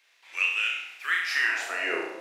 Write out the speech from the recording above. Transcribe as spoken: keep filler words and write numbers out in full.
Well then, three cheers for you.